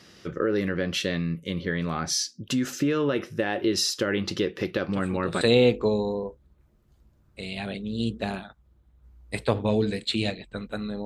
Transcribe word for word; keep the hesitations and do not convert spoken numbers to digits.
of early intervention in hearing loss. Do you feel like that is starting to get picked up more and more by seco, eh, avenita, estos bowls de chía que están tan de